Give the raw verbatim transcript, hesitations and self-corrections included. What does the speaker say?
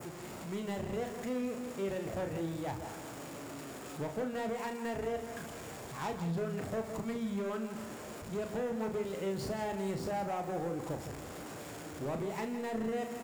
من الرق إلى الحرية. وقلنا بأن الرق عجز حكمي يقوم بالإنسان سببه الكفر، وبأن الرق